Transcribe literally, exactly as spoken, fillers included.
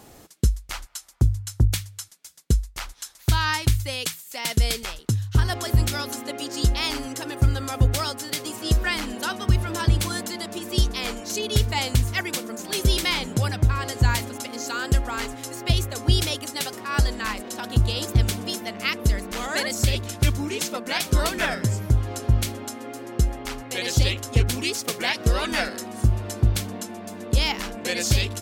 Five, six, seven, eight. Holla boys and girls, it's the B G N. Coming from the Marvel world to the D C friends. All the way from Hollywood to the P C N. She defends everyone from sleazy men. Won't apologize for spitting Shonda rhymes. The space that we make is never colonized. Talking games and movies and actors. Word? Better shake your booties for black girl nerds. Better shake your booties for black girl nerds. Yeah, better shake